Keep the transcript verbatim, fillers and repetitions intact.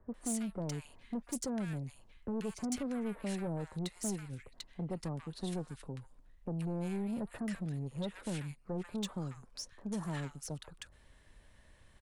The same day, Mister Burnley bade a temporary farewell to his favourite and departed for Liverpool, and Marian accompanied her friend Rachel Holmes to the house of Doctor